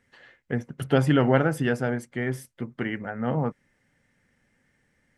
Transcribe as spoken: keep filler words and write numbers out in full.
Este, pues tú así lo guardas y ya sabes que es tu prima, ¿no?